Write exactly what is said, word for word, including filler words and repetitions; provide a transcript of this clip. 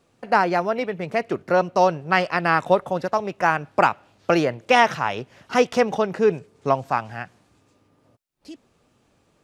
ดาย้ำว่านี่เป็นเพียงแค่จุดเริ่มต้นในอนาคตคงจะต้องมีการปรับเปลี่ยนแก้ไขให้เข้มข้นขึ้นลองฟังฮะ